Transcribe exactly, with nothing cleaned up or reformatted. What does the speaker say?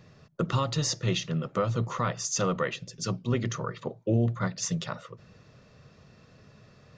The participation in the Birth of Christ celebrations is obligatory for all practicing Catholics.